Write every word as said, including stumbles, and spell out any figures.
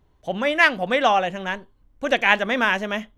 ผมไม่นั่งผมไม่รออะไรทั้งนั้นผู้จัดการจะไม่มาใช่ไหม